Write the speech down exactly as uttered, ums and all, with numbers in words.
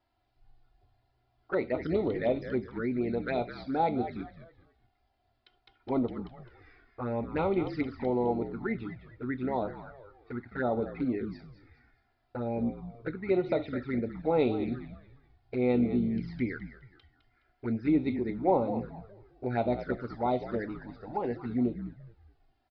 Great, that's enumerated. That is the gradient of F's magnitude. Wonderful. Um, now we need to see what's going on with the region, the region R, so we can figure out what P is. Um, look at the intersection between the plane and the sphere. When z is equal to one, we'll have x squared plus y squared equals to one. That's the unit